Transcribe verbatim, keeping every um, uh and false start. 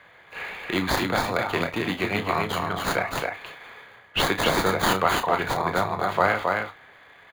et aussi par la qualité des grains rendus dans le sac. Je sais que c'est ça la super condescendante à faire, faire.